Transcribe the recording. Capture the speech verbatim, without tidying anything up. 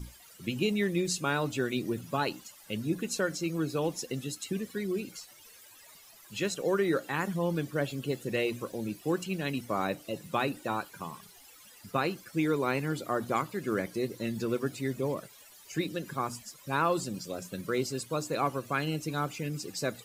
Begin your new smile journey with Byte, and you could start seeing results in just two to three weeks. Just order your at-home impression kit today for only fourteen ninety-five at byte dot com. Byte clear liners are doctor-directed and delivered to your door. Treatment costs thousands less than braces, plus they offer financing options, accept